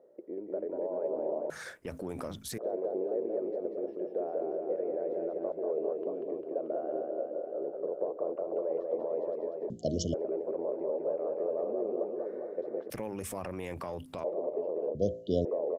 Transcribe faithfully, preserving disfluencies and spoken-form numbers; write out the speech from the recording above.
ympäri maailmaa. Ja kuinka tämän leviämistä pystytään erinäisillä tapoilla kiihdyttämään propagandakoneistomaisesti tämmöisellä informaatio-operaatioilla ja muilla. Esimerkiksi trollifarmien kautta, bottien kautta,